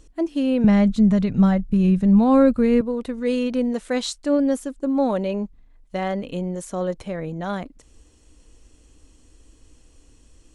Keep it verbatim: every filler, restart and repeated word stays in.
and he imagined that it might be even more agreeable to read in the fresh stillness of the morning than in the solitary night.